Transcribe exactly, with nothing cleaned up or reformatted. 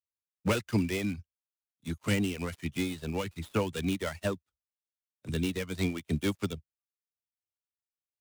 welcomed in Ukrainian refugees, and rightly so. They need our help, and they need everything we can do for them.